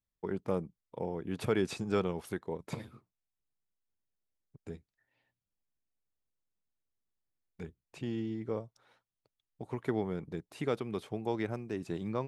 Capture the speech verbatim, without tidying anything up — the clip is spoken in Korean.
뭐 일단 어, 일처리에 진전은 없을 것 같아요. 네, 네. T가 뭐 그렇게 보면 네, T가 좀 더 좋은 거긴 한데 이제